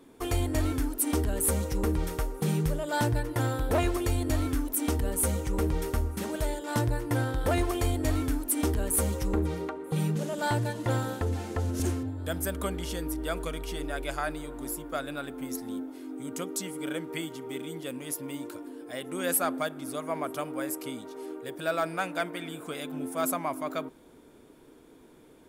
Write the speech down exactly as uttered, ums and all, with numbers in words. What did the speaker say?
Ulina linuti kasi juni ibulela kana wai ulina linuti kasi juni ibulela kana wai ulina linuti kasi juni ibulela kana. Terms and conditions young correction yake hani yogosipa lena le payslip you talk chief rampage berinja noise maker I do esa part dissolver matambo ice cage le pilala nanga mpeli ko ek mufasa mafaka